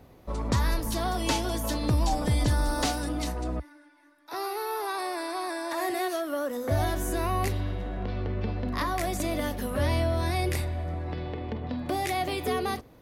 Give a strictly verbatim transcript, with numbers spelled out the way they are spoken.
I'm so used to moving on. Oh, I never wrote a love song. I wish that I could write one, but every time I